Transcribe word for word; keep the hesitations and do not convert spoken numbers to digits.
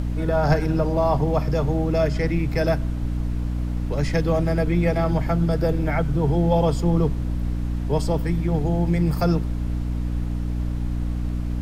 إله إلا الله وحده لا شريك له، وأشهد أن نبينا محمدا عبده ورسوله وصفيه من خلقه